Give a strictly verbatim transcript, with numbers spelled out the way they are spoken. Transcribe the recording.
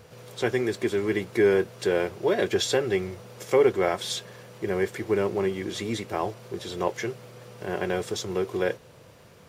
So I think this gives a really good uh, way of just sending photographs, you know, if people don't want to use EasyPal, which is an option. Uh, I know for some local